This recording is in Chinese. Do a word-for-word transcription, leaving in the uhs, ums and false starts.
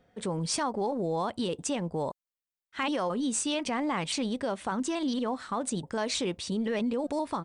这种效果我也见过。还有一些展览是一个房间里有好几个视频轮流播放，